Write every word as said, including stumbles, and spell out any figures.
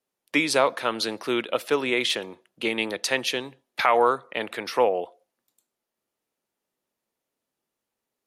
These outcomes include affiliation, gaining attention, power, and control.